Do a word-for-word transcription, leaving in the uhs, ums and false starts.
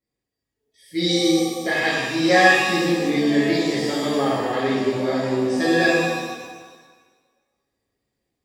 في تحدياتهم للنبي صلى الله عليه وآله وسلم